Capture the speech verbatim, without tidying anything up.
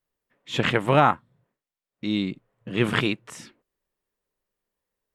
שחברה היא רווחית,